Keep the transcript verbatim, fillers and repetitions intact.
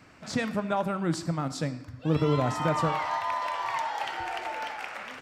Tim from Northern Roots, come out and sing a little bit with us, if that's all right.